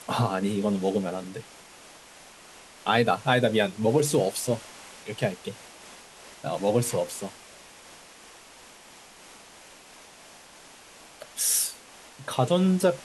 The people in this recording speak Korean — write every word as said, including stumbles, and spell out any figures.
아, 아니, 이거는 먹으면 안 돼. 아니다, 아니다, 미안. 먹을 수 없어. 이렇게 할게. 어, 먹을 수 없어. 가전제